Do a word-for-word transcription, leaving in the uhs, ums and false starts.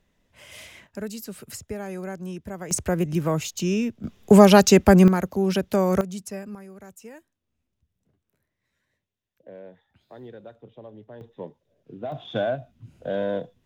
Rodziców wspierają radni Prawa i Sprawiedliwości. Uważacie, panie Marku, że to rodzice mają rację? Pani redaktor, szanowni państwo, zawsze e,